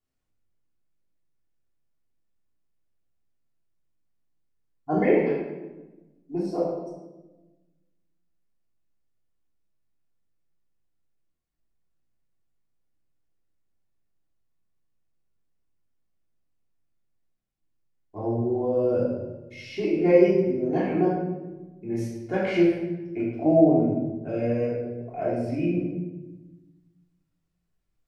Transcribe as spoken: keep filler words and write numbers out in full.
امريكا. بالظبط. هو شيء جيد ان احنا نستكشف الكون. آه عايزين